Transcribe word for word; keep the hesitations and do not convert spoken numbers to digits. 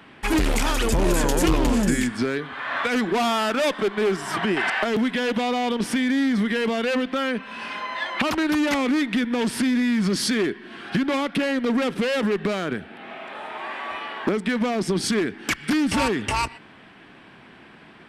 Hold on, hold on, D J. They wide up in this bitch. Hey, we gave out all them C Ds. We gave out everything. How many of y'all didn't get no C Ds or shit? You know I came to rep for everybody. Let's give out some shit. D J.